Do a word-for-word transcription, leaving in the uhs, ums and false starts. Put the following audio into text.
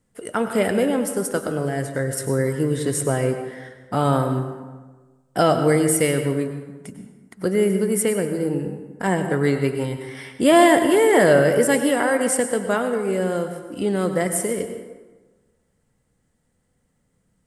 Okay, maybe I'm still stuck on the last verse where he was just like, um, uh, where he said, "But we, what did he, what did he say? Like we didn't." I have to read it again. Yeah, yeah. It's like he already set the boundary of, you know, that's it.